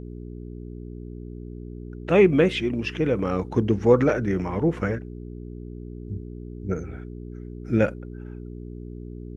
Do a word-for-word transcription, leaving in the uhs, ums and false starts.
طيب ماشي، ايه المشكلة؟ مع كوت ديفوار لا دي معروفة يعني. لا لا.